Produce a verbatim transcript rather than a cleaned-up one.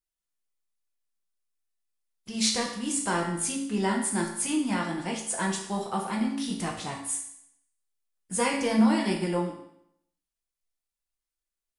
Die Stadt Wiesbaden zieht Bilanz nach zehn Jahren Rechtsanspruch auf einen Kita-Platz. Seit der Neuregelung